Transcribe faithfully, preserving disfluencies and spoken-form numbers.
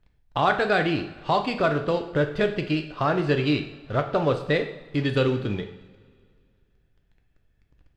ఆటగాడి hockey కర్రతో ప్రత్యర్థికి హాని జరిగి రక్తం వస్తే ఇది జరుగుతుంది.